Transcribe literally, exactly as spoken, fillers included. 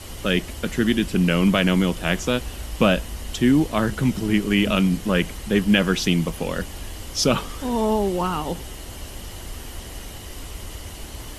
like attributed to known binomial taxa, but two are completely un like they've never seen before. So. Oh wow.